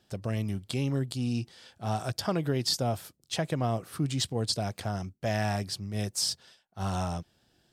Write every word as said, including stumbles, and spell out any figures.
the brand new Gamergy, uh, a ton of great stuff. Check them out, fujisports dot com, bags, mitts, uh,